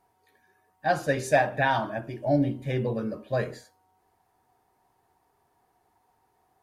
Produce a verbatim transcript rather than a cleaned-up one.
As they sat down at the only table in the place.